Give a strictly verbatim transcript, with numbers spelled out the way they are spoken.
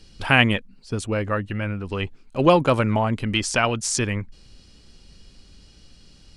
Hang it, says Weg argumentatively. A well-governed mind can be soured sitting.